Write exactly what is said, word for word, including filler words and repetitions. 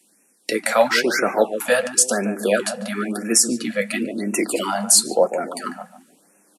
Der Cauchysche Hauptwert ist ein Wert, dem man gewissem divergenten Integralen zuordnen kann.